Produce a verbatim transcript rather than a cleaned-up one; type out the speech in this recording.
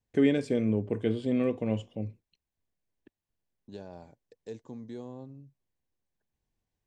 ¿Qué viene siendo? Porque eso sí no lo conozco. Ya, el cumbión.